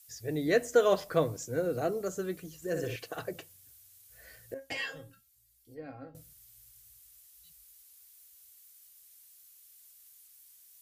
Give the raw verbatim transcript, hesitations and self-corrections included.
Wenn du jetzt darauf kommst, ne, dann das ist wirklich sehr, sehr stark. Ja.